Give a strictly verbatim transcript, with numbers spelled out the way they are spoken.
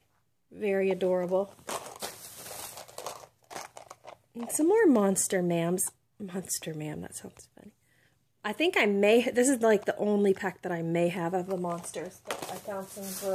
Very adorable. And some more Monster Mams. Monster Mam, that sounds funny. I think I may, this is like the only pack that I may have of the monsters, but I found some